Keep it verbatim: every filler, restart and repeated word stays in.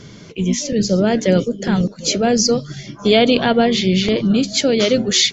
igisubizo bajyaga gutanga ku kibazo yari abajije ni cyo yari gushingira